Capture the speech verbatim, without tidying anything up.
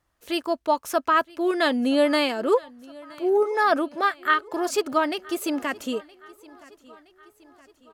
रेफ्रीको पक्षपातपूर्ण निर्णयहरू पूर्ण रूपमा आक्रोशित गर्ने किसिमका थिए।